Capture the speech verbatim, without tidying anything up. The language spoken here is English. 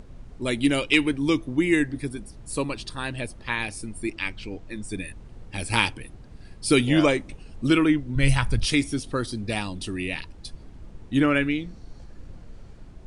Like, you know, it would look weird because it's so much time has passed since the actual incident has happened. So you yeah. like literally may have to chase this person down to react. You know what I mean?